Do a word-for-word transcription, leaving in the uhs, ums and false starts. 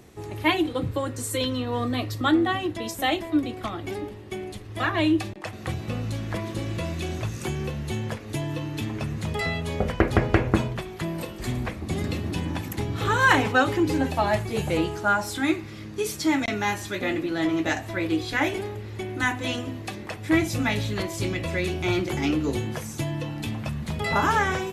Okay, look forward to seeing you all next Monday. Be safe and be kind. Bye. Hi, welcome to the five D B classroom. This term in maths we're going to be learning about three D shape, mapping, transformation and symmetry, and angles. Bye!